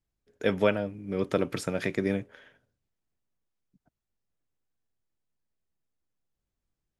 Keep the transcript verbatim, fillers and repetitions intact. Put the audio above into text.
Es buena, me gustan los personajes que tiene.